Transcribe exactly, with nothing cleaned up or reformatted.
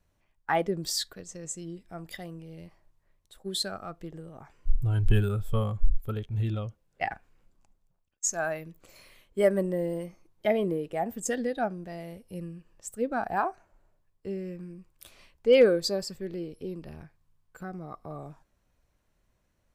items, kunne jeg til at sige, omkring øh, trusser og billeder. Nøgenbilleder for, for at lægge den helt op. Ja. Så øh, jamen, øh, jeg vil egentlig gerne fortælle lidt om, hvad en stripper er. Øh, det er jo så selvfølgelig en, der kommer og